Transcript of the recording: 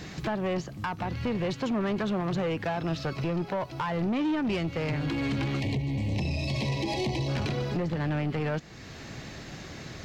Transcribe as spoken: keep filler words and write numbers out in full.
Tardes, a partir de estos momentos vamos a dedicar nuestro tiempo al medio ambiente. Desde la noventa y dos.